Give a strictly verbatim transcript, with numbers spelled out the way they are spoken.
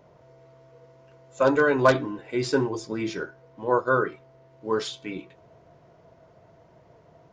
Thunder and lighten, hasten with leisure, more hurry, worse speed.